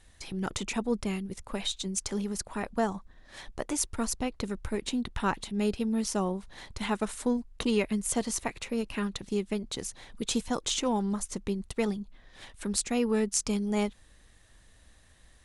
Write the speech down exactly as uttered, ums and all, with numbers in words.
him not to trouble Dan with questions till he was quite well, but this prospect of approaching departure made him resolve to have a full, clear, and satisfactory account of the adventures which he felt sure must have been thrilling. From stray words Dan led